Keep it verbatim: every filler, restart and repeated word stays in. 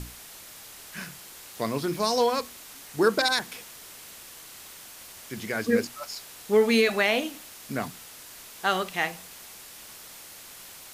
Funnels and follow-up. We're back. Did you guys Were, miss us? Were we away? No. Oh, okay.